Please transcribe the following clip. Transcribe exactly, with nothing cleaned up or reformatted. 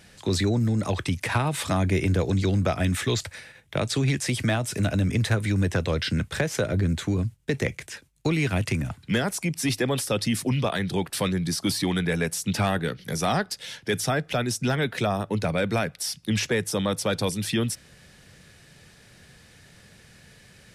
Diskussion nun auch die K-Frage in der Union beeinflusst. Dazu hielt sich Merz in einem Interview mit der deutschen Presseagentur bedeckt. Uli Reitinger. Merz gibt sich demonstrativ unbeeindruckt von den Diskussionen der letzten Tage. Er sagt, der Zeitplan ist lange klar und dabei bleibt's. Im Spätsommer zweitausendvierundzwanzig